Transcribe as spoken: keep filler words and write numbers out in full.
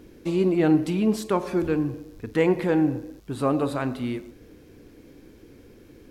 die ihn ihren Dienst erfüllen. Wir denken besonders an die